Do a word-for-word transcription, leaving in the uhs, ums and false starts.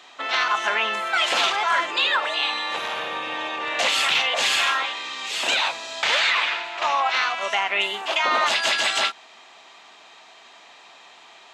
Offering. My delivered now, Annie. Oh, battery.